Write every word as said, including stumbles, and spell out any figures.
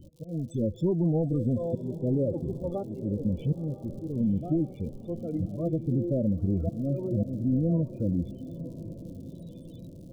станете особым образом самостоятельны в отношении оккупированной Польши два тоталитарных режима в одновременных количествах.